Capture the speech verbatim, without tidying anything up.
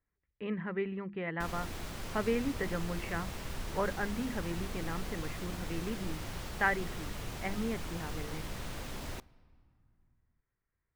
ان حویلیوں کے علاوہ حویلی تجمل شاہ اور اندھی حویلی کے نام سے مشہور حویلی بھی تاریخی اہمیت کی حامل ہے۔